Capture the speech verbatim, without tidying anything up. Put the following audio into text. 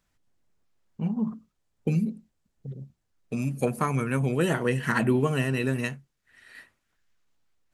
อ๋อผมผมผมฟังแบบนี้ผมก็อยากไปหาดูบ้างเลยนะในเรื่องเนี้ย